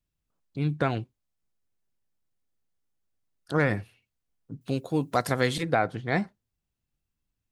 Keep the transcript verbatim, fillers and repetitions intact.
Então, é, um co- através de dados, né?